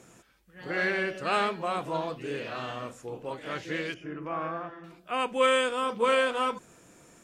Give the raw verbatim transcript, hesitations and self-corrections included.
Prêtre moi vendéen, faut pas cracher sur le vin. À boire, à boire, à boire.